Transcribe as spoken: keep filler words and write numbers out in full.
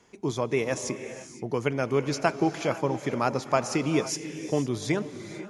Os O D S. O governador destacou que já foram firmadas parcerias com duzentos